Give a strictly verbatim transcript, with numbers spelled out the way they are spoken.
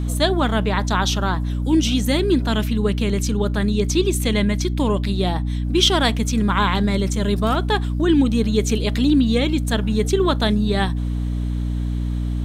والرابعة عشرة أنجز من طرف الوكالة الوطنية للسلامة الطرقية بشراكة مع عمالة الرباط والمديرية الإقليمية للتربية الوطنية